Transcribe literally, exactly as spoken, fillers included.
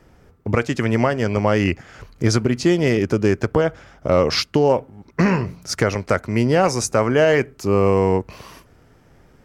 обратите внимание на мои изобретения и т.д. и т.п., что, скажем так, меня заставляет